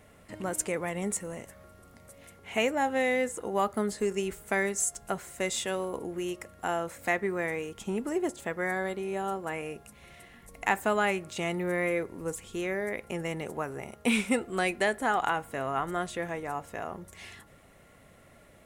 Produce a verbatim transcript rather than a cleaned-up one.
Let's get right into it. Hey lovers, welcome to the first official week of February. Can you believe it's February already, y'all? Like, I felt like January was here and then it wasn't. Like, that's how I feel. I'm not sure how y'all feel.